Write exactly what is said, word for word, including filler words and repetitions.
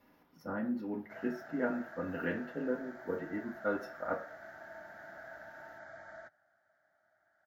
Sein Sohn Christian von Rentelen wurde ebenfalls Ratsherr.